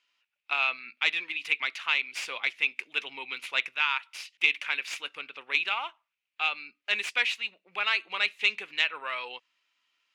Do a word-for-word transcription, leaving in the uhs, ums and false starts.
Um, I didn't really take my time, so I think little moments like that did kind of slip under the radar. Um, and especially when I when I think of Netero,